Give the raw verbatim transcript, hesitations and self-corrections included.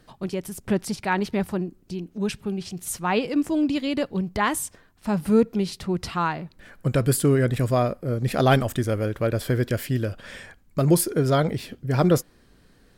Und jetzt ist plötzlich gar nicht mehr von den ursprünglichen zwei Impfungen die Rede. Und das verwirrt mich total. Und da bist du ja nicht, auf, äh, nicht allein auf dieser Welt, weil das verwirrt ja viele. Man muss äh, sagen, ich, wir haben das